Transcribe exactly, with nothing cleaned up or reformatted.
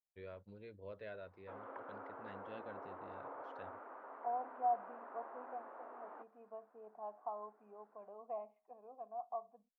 रहे हो आप, मुझे बहुत याद आती है यार, अपन कितना एन्जॉय करते थे यार उस टाइम। और क्या दिन और कोई टेंशन नहीं होती थी, बस ये था खाओ, पियो, पढ़ो, ऐश करो, है ना? अब